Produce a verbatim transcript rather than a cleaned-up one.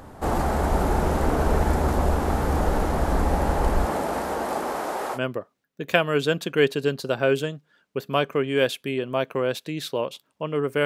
Remember, the camera is integrated into the housing with micro U S B and micro S D slots on the reverse